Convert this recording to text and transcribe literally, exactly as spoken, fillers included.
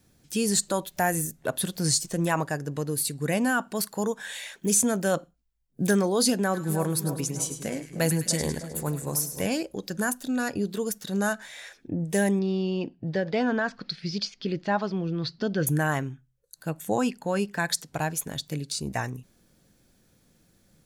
ти, защото тази абсолютна защита няма как да бъде осигурена, а по-скоро наистина да, да наложи една отговорност на бизнесите, без значение на какво ниво са те, от една страна, и от друга страна да ни даде на нас като физически лица възможността да знаем какво и кой как ще прави с нашите лични данни.